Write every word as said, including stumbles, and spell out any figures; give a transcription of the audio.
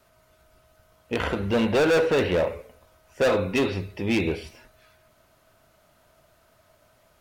Ixeddem-d ala taga, taɣeddiwt d tbidest.